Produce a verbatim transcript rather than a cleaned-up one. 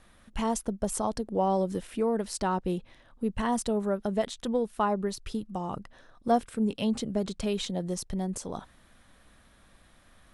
Past the basaltic wall of the fjord of Stapi, we passed over a vegetable fibrous peat bog, left from the ancient vegetation of this peninsula.